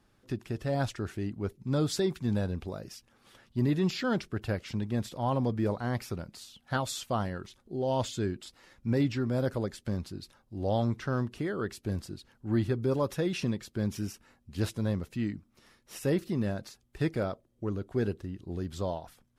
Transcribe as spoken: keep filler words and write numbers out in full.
catastrophe with no safety net in place. You need insurance protection against automobile accidents, house fires, lawsuits, major medical expenses, long-term care expenses, rehabilitation expenses, just to name a few. Safety nets pick up where liquidity leaves off.